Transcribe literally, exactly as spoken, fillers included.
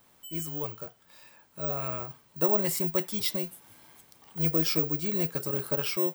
и звонко. Довольно симпатичный небольшой будильник, который хорошо